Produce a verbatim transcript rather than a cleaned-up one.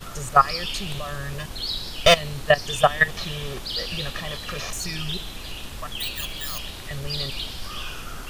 desire to learn and that desire to, you know, kind of pursue what they don't know and lean into.